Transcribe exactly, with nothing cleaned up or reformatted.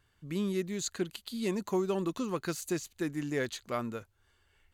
bin yedi yüz kırk iki yeni kovid on dokuz vakası tespit edildiği açıklandı.